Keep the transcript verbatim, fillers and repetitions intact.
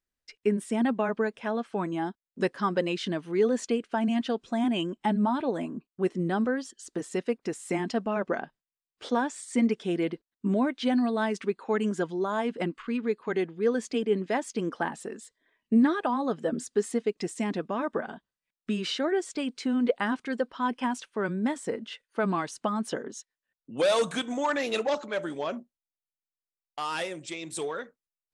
In Santa Barbara, California, the combination of real estate financial planning and modeling with numbers specific to Santa Barbara, plus syndicated, more generalized recordings of live and pre-recorded real estate investing classes, not all of them specific to Santa Barbara. Be sure to stay tuned after the podcast for a message from our sponsors. Well, good morning and welcome, everyone. I am James Orr,